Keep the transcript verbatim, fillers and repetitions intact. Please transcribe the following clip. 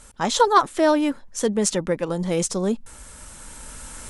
"I shall not fail you," said Mister Briggerland hastily.